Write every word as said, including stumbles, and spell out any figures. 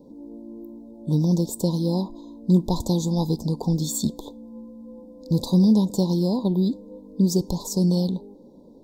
Le monde extérieur, nous le partageons avec nos condisciples. Notre monde intérieur, lui, nous est personnel.